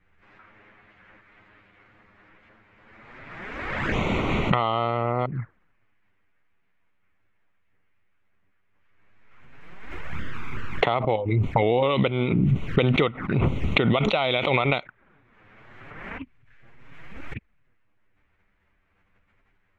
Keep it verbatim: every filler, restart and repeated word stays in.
อ่าครับผมโหเป็นเป็นจุดจุดวัดใจแล้วตรงนั้นน่ะ